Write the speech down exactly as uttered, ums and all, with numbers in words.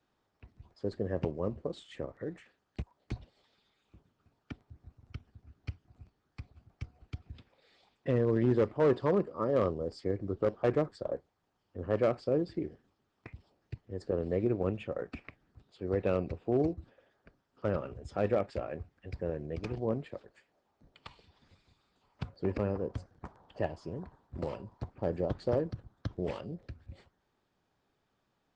So it's going to have a one plus charge. And we're going to use our polyatomic ion list here to look up hydroxide. And hydroxide is here. And it's got a negative one charge. So we write down the full ion. It's hydroxide. And it's got a negative one charge. So we find out that's potassium, one. Hydroxide, one.